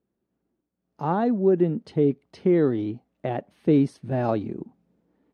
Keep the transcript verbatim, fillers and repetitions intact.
I wouldn't take Terry at face value.